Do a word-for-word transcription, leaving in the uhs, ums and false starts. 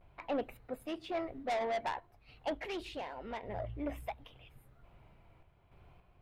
en Exposition Boulevard en Christian Manor, Los Ángeles.